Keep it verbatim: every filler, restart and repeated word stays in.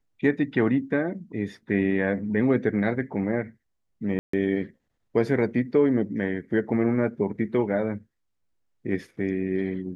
Fíjate que ahorita este, ah, vengo de terminar de comer. Fue hace ratito y me, me fui a comer una tortita ahogada. Este,